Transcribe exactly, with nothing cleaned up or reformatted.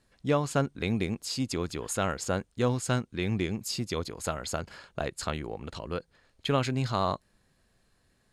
幺三零零七九九三二三幺三零零七九九三二三来参与我们的讨论。曲老师您好。